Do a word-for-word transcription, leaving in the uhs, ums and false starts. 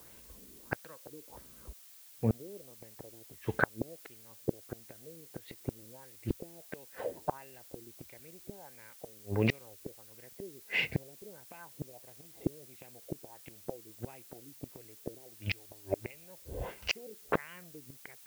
A troppo dopo. Buongiorno, bentrovati su Comeback, il nostro appuntamento settimanale dedicato alla politica americana. Un buongiorno da Stefano Graziosi. Nella prima parte della trasmissione ci siamo occupati un po' dei guai politico-elettorali di Joe Biden, cercando di capire